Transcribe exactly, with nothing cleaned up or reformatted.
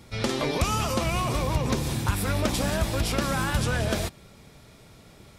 Whoa, I feel my temperature rising.